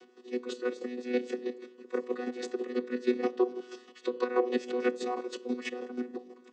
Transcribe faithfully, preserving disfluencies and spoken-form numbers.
Те государственные деятели и пропагандисты предупредили о том, что пора уничтожить ЦАР с помощью атомной бомбы.